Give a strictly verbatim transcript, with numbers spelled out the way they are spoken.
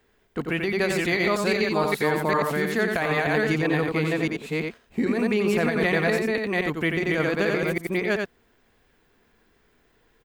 To predict the state of the atmosphere for a future time at a given location, human beings have a tendency to predict the weather.